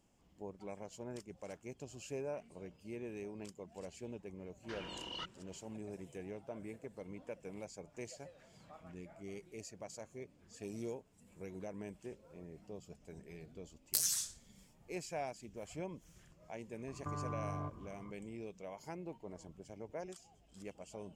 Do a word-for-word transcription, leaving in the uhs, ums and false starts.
por las razones de que para que esto suceda requiere de una incorporación de tecnología en los ómnibus del interior también que permita tener la certeza de que ese pasaje se dio regularmente en todos sus, en todos sus tiempos. Esa situación hay intendencias que ya la, la han venido trabajando con las empresas locales. El día pasado